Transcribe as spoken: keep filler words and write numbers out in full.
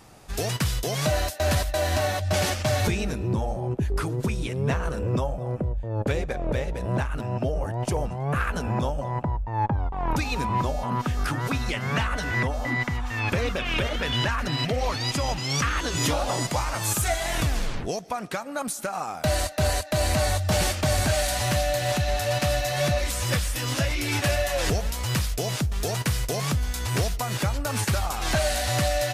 B는 놈, 그 위에 나는 놈. Baby baby 나는 뭘 좀 아는 놈. B는 놈, 그 위에 나는 놈. Baby baby 나는 뭘 좀 아는 놈. You know what I'm saying? 오빤 강남 스타일. Sexy lady. 오, 오, 오, 오, 오빤 강남 스타일.